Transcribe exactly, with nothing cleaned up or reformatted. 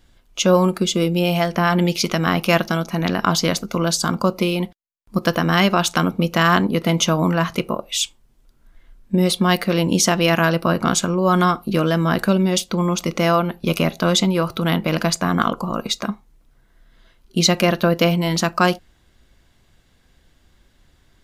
Joan kysyi mieheltään, miksi tämä ei kertonut hänelle asiasta tullessaan kotiin, mutta tämä ei vastannut mitään, joten Joan lähti pois. Myös Michaelin isä vieraili poikansa luona, jolle Michael myös tunnusti teon ja kertoi sen johtuneen pelkästään alkoholista. Isä kertoi tehneensä kaikki